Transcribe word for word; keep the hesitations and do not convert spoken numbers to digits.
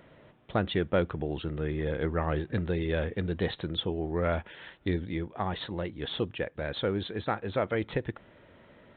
plenty of bokeh balls in the uh, in the uh, in the distance, or uh, you you isolate your subject there. So is is that is that very typical?